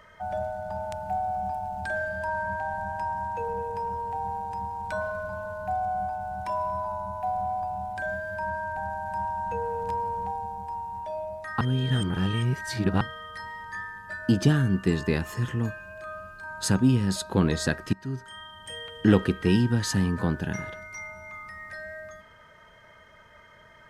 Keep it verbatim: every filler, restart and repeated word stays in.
Amira Morales Silva, y ya antes de hacerlo, sabías con exactitud lo que te ibas a encontrar.